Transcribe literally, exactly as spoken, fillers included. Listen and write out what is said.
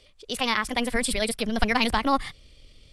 He's kind of asking things of her, and she's really just giving him the finger behind his back and all.